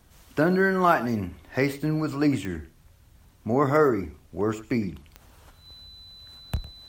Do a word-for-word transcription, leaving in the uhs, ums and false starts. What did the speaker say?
Thunder and lightning, hasten with leisure. More hurry, worse speed.